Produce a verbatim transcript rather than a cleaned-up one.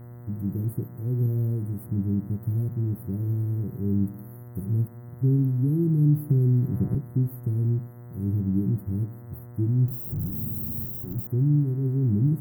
die ganze Orga, das mit den Plakaten, Flyer und dann noch Millionen von Wahlprüfsteinen. Also ich habe jeden Tag bestimmt zehn Stunden oder so mindestens